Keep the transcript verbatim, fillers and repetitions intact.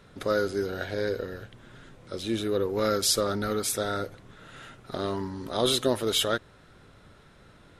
The play was either a hit or that's usually what it was, so I noticed that. Um, I was just going for the strike.